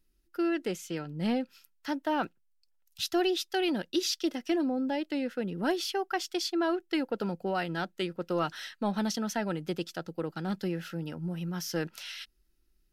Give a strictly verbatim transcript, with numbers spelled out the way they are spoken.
くですよね。ただ一人一人の意識だけの問題というふうに歪小化してしまうということも怖いなっていうことは、まあ、お話の最後に出てきたところかなというふうに思います。